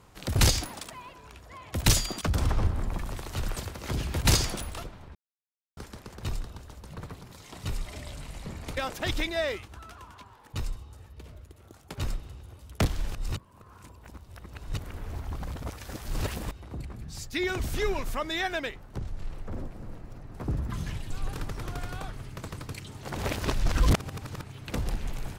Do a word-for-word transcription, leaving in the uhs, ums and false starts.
We are taking A! Steal fuel from the enemy!